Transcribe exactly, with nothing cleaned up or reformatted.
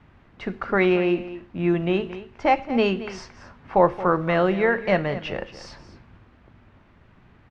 to create unique techniques for familiar images.